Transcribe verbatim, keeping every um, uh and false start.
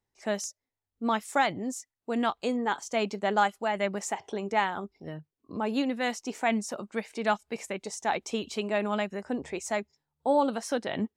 because my friends were not in that stage of their life where they were settling down. Yeah. My university friends sort of drifted off because they just started teaching, going all over the country. So all of a sudden,